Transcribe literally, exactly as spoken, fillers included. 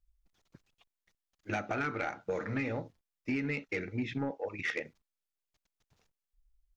La palabra Borneo tiene el mismo origen.